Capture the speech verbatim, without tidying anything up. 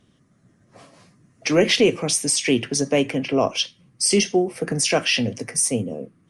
Directly across the street was a vacant lot, suitable for construction of the casino.